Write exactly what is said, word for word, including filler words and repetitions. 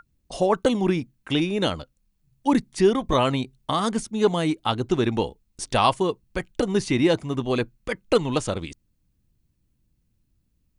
Hotel മുറി ക്ലീനാണ്, ഒരു ചെറുപ്രാണി ആകസ്മികമായി അകത്ത് വരുമ്പോ സ്റ്റാഫ് പെട്ടെന്ന് ശരിയാക്കുന്നത് പോലെ പെട്ടെന്നുള്ള സർവീസ്.